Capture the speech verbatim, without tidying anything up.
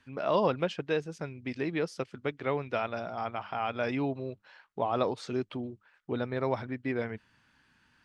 الم آه، المشهد ده أساسًا بتلاقيه بيأثّر في الbackground على على ح على يومه وعلى أسرته، ولمّا يروّح البيت بيعمل